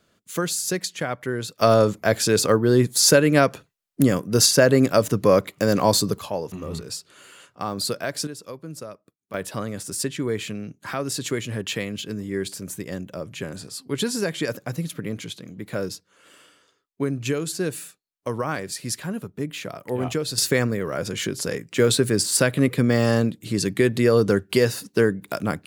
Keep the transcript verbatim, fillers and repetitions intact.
first six chapters of Exodus are really setting up, you know, the setting of the book and then also the call of mm-hmm. Moses. Um, so Exodus opens up by telling us the situation, how the situation had changed in the years since the end of Genesis, which this is actually, I, th- I think it's pretty interesting because when Joseph arrives, he's kind of a big shot, or yeah. when Joseph's family arrives, I should say. Joseph is second in command. He's a good deal. Their gift, their not